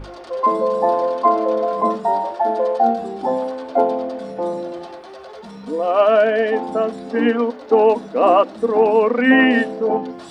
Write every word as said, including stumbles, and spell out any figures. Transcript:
Laita silto katro riisu,